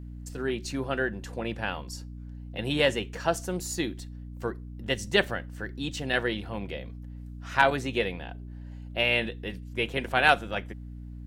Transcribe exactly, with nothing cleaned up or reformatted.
three, two hundred twenty pounds, and he has a custom suit for that's different for each and every home game. How is he getting that? And it, they came to find out that like the